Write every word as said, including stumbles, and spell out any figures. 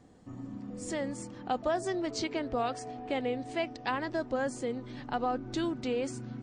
Since a person with chickenpox can infect another person about two days